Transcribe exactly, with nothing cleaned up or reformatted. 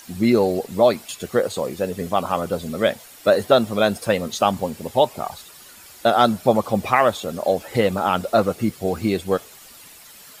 real right to criticise anything Van Hammer does in the ring, but it's done from an entertainment standpoint for the podcast, and from a comparison of him and other people he has worked